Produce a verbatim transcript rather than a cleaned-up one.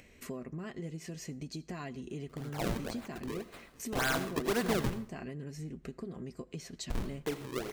forma, le risorse digitali e l'economia digitale svolgono un ruolo fondamentale nello sviluppo economico e sociale.